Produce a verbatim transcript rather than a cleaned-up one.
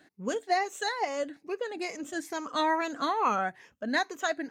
With that said, we're gonna get into some R and R, but not the type of